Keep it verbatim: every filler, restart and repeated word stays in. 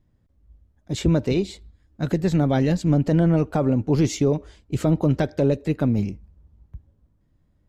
Així mateix, aquestes navalles mantenen el cable en posició i fan contacte elèctric amb ell.